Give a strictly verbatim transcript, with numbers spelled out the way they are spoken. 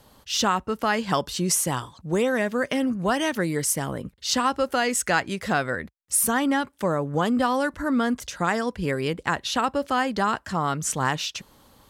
Shopify helps you sell wherever and whatever you're selling. Shopify's got you covered. Sign up for a one dollar per month trial period at shopify.com slash